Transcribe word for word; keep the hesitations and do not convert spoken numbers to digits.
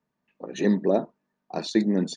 Per exemple, assignen